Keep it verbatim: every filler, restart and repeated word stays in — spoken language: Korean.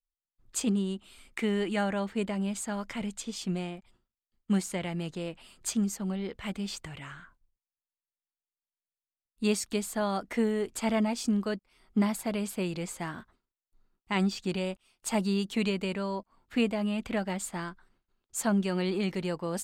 친히 그 여러 회당에서 가르치심에 무사람에게 칭송을 받으시더라. 예수께서 그 자라나신 곳 나사렛에 이르사 안식일에 자기 규례대로 회당에 들어가사 성경을 읽으려고